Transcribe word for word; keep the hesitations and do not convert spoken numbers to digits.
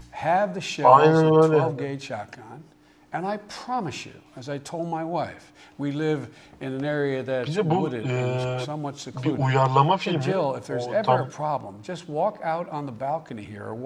have the shells of the twelve gauge shotgun, and I promise you, as I told my wife, we live in an area that's wooded and somewhat secluded. Jill, if there's ever a problem, just walk out on the balcony here.